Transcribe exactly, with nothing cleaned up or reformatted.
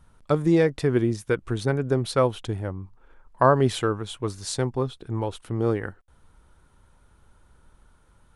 Of the activities that presented themselves to him, Army service was the simplest and most familiar.